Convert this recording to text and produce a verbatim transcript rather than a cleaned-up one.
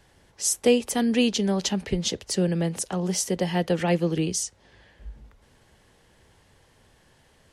State and regional championship tournaments are listed ahead of rivalries.